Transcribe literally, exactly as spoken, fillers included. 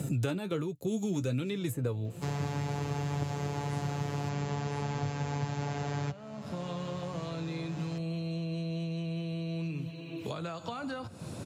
ದನಗಳು ಕೂಗುವುದನ್ನು ನಿಲ್ಲಿಸಿದವು.